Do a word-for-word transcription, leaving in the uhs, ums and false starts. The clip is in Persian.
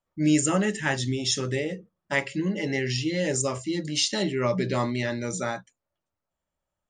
میزان تجمیع شده اکنون انرژی اضافی بیشتری را به دام میاندازد.